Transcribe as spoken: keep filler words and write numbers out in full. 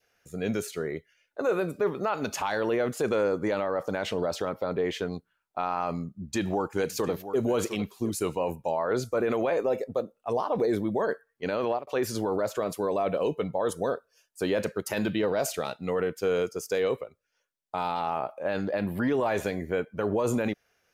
as an industry. And they're, they're not entirely, I would say the, the N R F, the National Restaurant Foundation, um, did work that sort of, it was inclusive of bars, but in a way, like, but a lot of ways we weren't, you know, a lot of places where restaurants were allowed to open, bars weren't. So you had to pretend to be a restaurant in order to, to stay open. Uh, and, and realizing that there wasn't any